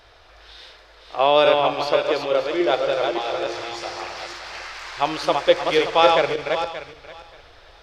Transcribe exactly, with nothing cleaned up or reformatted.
और हम सबके मुरब्बी डॉक्टर हम सब पे कृपा कर